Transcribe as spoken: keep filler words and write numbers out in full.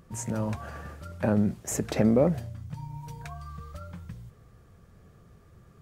It's now um, September.